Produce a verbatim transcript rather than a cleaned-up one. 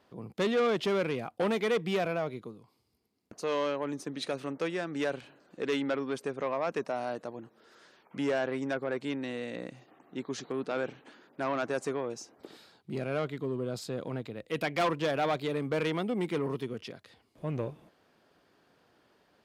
Pello Etxeberria, honek ere bihar erabakiko du. Atzo egon nintzen pixkat frontoian, bihar ere egin behar dut beste froga bat, eta, eta bueno, bihar egindakoarekin e, ikusiko dut, aber, nagon ateatzeko ez. Bihar erabakiko du beraz honek ere. Eta gaur ja erabakiaren berri eman du Mikel Urrutikoetxeak. Ondo.